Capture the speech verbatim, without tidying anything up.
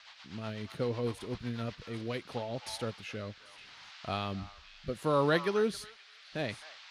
my co-host opening up a White Claw to start the show. Um, but for our regulars, hey,